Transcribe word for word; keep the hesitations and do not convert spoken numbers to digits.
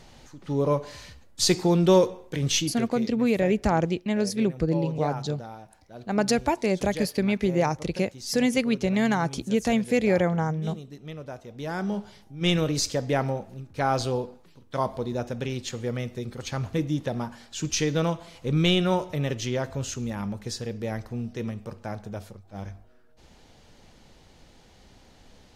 futuro, secondo principio sono contribuire a ritardi nello sviluppo del linguaggio. La maggior parte delle tracheostomie pediatriche sono eseguite in neonati di età inferiore a un anno. Meno dati abbiamo, meno rischi abbiamo in caso purtroppo di data breach, ovviamente incrociamo le dita, ma succedono, e meno energia consumiamo, che sarebbe anche un tema importante da affrontare.